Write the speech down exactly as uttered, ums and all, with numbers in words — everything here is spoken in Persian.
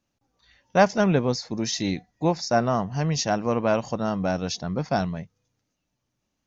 رفتم لباس فروشی. گفت سلام، همین شلوار رو برا خودمم برداشتم، بفرمایید.